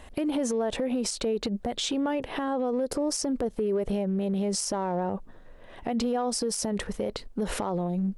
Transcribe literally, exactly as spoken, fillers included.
In his letter he stated that she might have a little sympathy with him in his sorrow, and he also sent with it the following.